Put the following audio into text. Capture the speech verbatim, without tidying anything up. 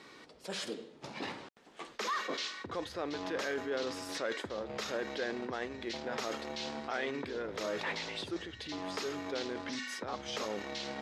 Verschwinden. Kommst da mit der Elvia, dass es Zeit vertreibt, denn mein Gegner hat eingereicht. So kreativ sind deine Beats Abschaum.